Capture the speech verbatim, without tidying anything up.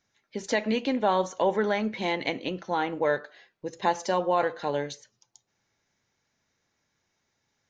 His technique involves overlaying pen and ink line work with pastel watercolors.